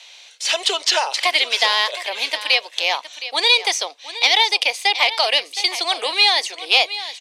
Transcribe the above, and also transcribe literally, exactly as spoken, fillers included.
삼천차 축하드립니다. 그럼 힌트풀이 해볼게요. 오늘 힌트송 에메랄드 캐슬 발걸음, 신승훈 로미오와 줄리엣.